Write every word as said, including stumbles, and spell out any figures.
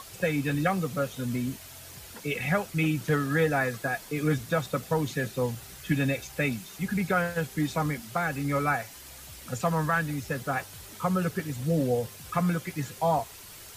stage and the younger version of me, it helped me to realize that it was just a process of to the next stage. You could be going through something bad in your life and someone randomly says like, come and look at this wall, or come and look at this art.